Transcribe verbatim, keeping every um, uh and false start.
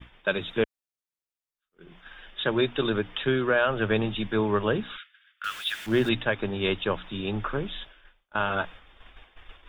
that is very true. So we've delivered two rounds of energy bill relief, which have really taken the edge off the increase. Uh,